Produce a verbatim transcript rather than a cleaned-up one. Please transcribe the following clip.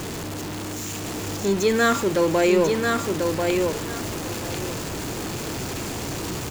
иди нахуй долбоеб иди нахуй долбоеб